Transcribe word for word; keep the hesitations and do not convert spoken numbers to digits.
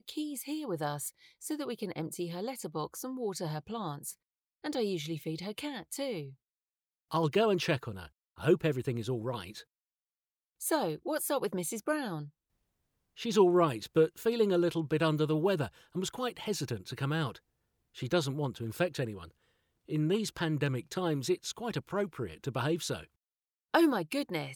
Key's here with us so that we can empty her letterbox and water her plants, and I usually feed her cat too. I'll go and check on her. I hope everything is all right. So, what's up with Missus Brown? She's all right, but feeling a little bit under the weather and was quite hesitant to come out. She doesn't want to infect anyone. In these pandemic times, it's quite appropriate to behave so. Oh my goodness!